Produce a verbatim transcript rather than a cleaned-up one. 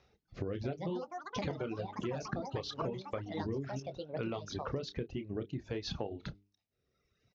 For example, Cumberland Gap was caused by erosion along the cross-cutting rocky face fault.